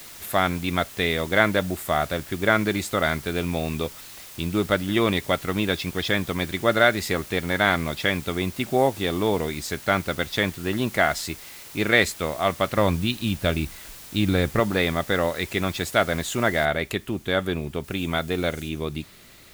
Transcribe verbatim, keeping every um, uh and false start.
fan di Matteo, grande abbuffata, il più grande ristorante del mondo. In due padiglioni e quattromilacinquecento metri quadrati si alterneranno centoventi cuochi, a loro il settanta per cento degli incassi, il resto al patron di Italy. Il problema però è che non c'è stata nessuna gara e che tutto è avvenuto prima dell'arrivo di